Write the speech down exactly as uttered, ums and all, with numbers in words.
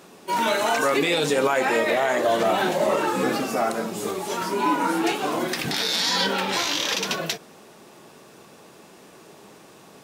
Bro, Mills just like that, but I ain't gonna lie.